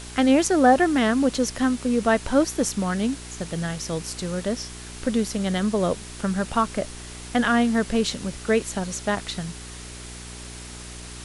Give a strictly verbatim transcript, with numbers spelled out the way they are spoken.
"And here's a letter, ma'am, which has come for you by post this morning," said the nice old stewardess, producing an envelope from her pocket, and eyeing her patient with great satisfaction.